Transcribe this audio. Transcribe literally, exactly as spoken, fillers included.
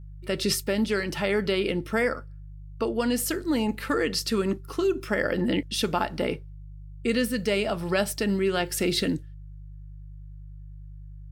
that you spend your entire day in prayer, but one is certainly encouraged to include prayer in the Shabbat day. It is a day of rest and relaxation.